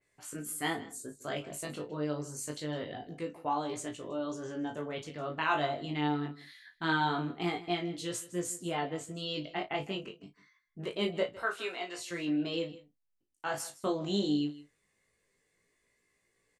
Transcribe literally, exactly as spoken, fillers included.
Some sense. It's like essential oils is such a, a good quality essential oils is another way to go about it, you know, and um and and just this yeah this need. I, I think the, in- the perfume industry made us believe